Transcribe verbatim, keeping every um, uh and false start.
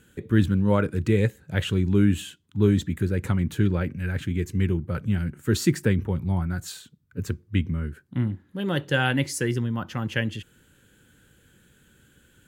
Brisbane right at the death actually lose lose because they come in too late and it actually gets middled. But, you know, for a sixteen-point line, that's that's a big move. Mm. We might, uh, next season, we might try and change it.